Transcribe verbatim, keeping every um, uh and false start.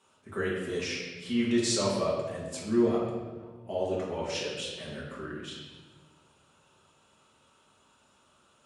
The great fish heaved itself up and threw up all the twelve ships and their crews.